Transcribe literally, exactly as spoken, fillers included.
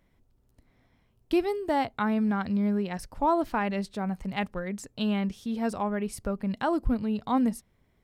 Given that I am not nearly as qualified as Jonathan Edwards, and he has already spoken eloquently on this,